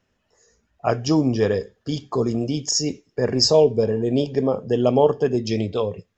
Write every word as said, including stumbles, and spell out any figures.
Aggiungere piccoli indizi per risolvere l'enigma della morte dei genitori.